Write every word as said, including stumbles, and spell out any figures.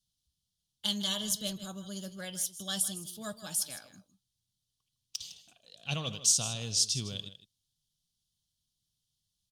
And that has been probably the greatest blessing for Questco. I don't know that size to it